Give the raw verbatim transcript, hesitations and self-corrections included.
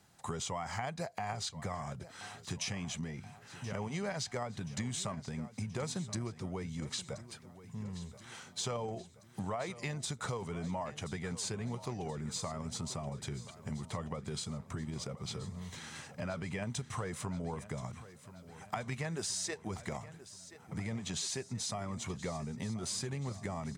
Chris. So I had to ask God to change me. Yeah. And when you ask God to do something, he doesn't do it the way you expect. Hmm. So right into COVID in March, I began sitting with the Lord in silence and solitude. And we've talked about this in a previous episode. And I began to pray for more of God. I began to sit with God. I began to just sit in silence with God. And in the sitting with God,